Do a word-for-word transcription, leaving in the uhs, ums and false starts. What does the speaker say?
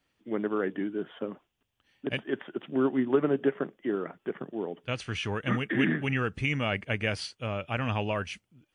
whenever I do this. So it's and, it's, it's we're, we live in a different era, different world. That's for sure. And when when, when you're at Pima, I, I guess uh, I don't know how large